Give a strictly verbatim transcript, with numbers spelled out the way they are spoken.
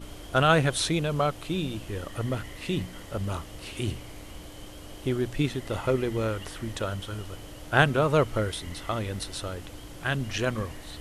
And I have seen a marquis here, a marquis, a marquis. He repeated the holy word three times over. And other persons high in society, and generals,